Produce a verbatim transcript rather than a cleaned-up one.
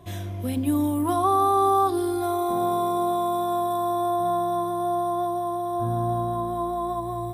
when you're all alone.